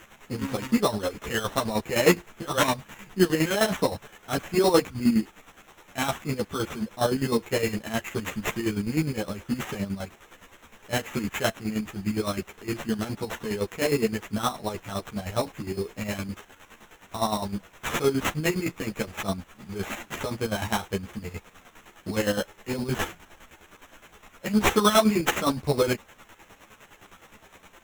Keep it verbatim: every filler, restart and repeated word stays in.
And he's like, you don't really care if I'm okay. You're, um, you're being an asshole. I feel like the asking a person, are you okay, and actually sincerely meaning it, like he's saying, like, actually checking in to be like, is your mental state okay? And if not, like, how can I help you? And um, so this made me think of some this something that happened to me, where it was it was surrounding some politic